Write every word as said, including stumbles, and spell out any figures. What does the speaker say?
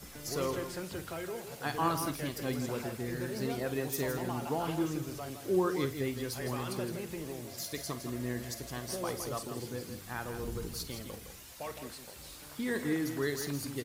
So, I honestly can't tell you whether there's any evidence there of any wrongdoing, or if they just wanted to stick something in there just to kind of spice it up a little bit and add a little bit of scandal. Here is where it seems to get